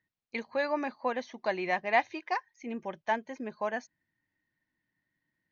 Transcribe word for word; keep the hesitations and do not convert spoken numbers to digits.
El juego mejora su calidad gráfica sin importantes mejoras